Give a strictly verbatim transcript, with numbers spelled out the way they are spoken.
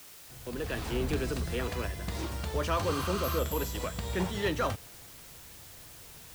我们的感情就是这么培养出来的。我杀过你从小就有偷的习惯，跟第一任丈夫。